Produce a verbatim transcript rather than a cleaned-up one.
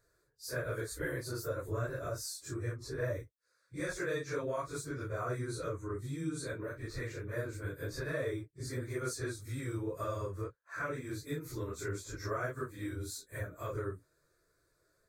set of experiences that have led us to him today. Yesterday, Joe walked us through the values of reviews and reputation management, and today he's going to give us his view of how to use influencers to drive reviews and other